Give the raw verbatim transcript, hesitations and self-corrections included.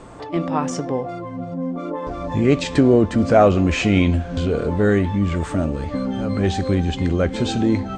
impossible. The H two O two thousand machine is uh, very user-friendly. Uh, basically, you just need electricity,